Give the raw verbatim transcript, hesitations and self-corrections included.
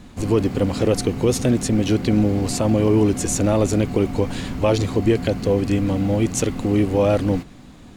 Vodi prema Hrvatskoj Kostajnici, međutim u samoj ovoj ulici se nalaze nekoliko važnih objekata. Ovdje imamo i crkvu i vojarnu.